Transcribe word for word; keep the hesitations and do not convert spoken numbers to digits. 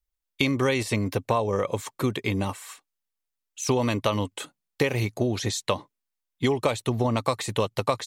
Embracing the Power of Good Enough. Suomentanut Terhi Kuusisto. Julkaistu vuonna kaksituhattakaksitoista.